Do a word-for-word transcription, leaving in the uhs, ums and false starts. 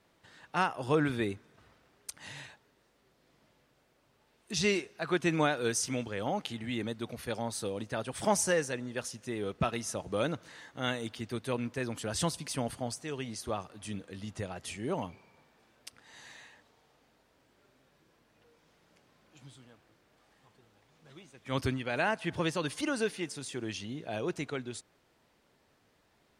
à relever. J'ai à côté de moi euh, Simon Bréant, qui lui est maître de conférence en littérature française à l'université euh, Paris-Sorbonne, hein, et qui est auteur d'une thèse donc, sur la science-fiction en France, théorie et histoire d'une littérature. Je me souviens plus. Ben oui, c'est Anthony Vallat. Tu es professeur de philosophie et de sociologie à la Haute École de